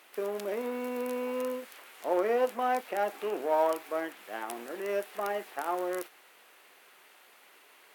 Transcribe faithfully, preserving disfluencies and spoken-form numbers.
to me. Oh, here's my castle walls burnt down, and here's my towers